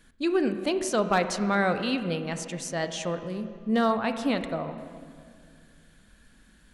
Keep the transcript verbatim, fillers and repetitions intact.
You wouldn't think so by tomorrow evening, Esther said shortly. No, I can't go.